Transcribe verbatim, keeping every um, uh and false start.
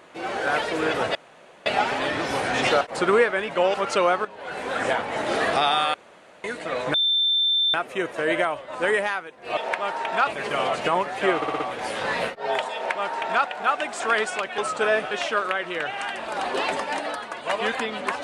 Absolutely. So do we have any goal whatsoever? Yeah. Uh, puke. No, not puke. There you go. There you have it. Look, nothing. Don't puke. Look, not, nothing trace like this today. This shirt right here. Puking.